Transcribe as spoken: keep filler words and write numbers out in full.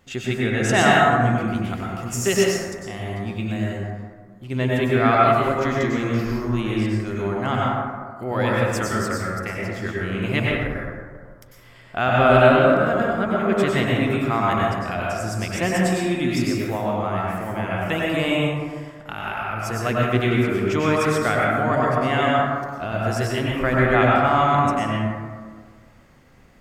you figure this out, and you can become consistent, and you can then you can then figure out if what you're doing truly is good or not, or if in certain circumstances you're being a hypocrite. Uh, but uh, let me know what you think. Leave a comment. Uh, does this make sense to you? Do you see a flaw in my format of thinking? Uh, I would say like the video if you enjoyed, subscribe for more, helps me out. Uh, visit increditor dot com and